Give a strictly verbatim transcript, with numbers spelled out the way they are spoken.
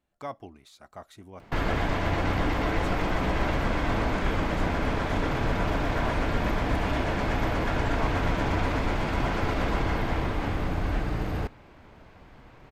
Kabulissa kaksi vuotta.